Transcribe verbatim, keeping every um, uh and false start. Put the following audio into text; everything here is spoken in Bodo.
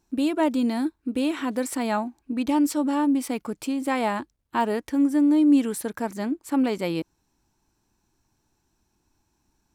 बेबादिनो बे हादोरसायाव बिधान सभा बिसायख'थि जाया आरो थोंजोङै मिरु सोरखारजों सामलायजायो।